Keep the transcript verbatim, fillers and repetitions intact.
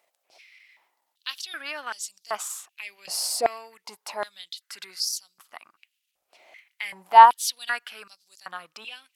After realizing this, I was so determined to do something. And that's when I came up with an idea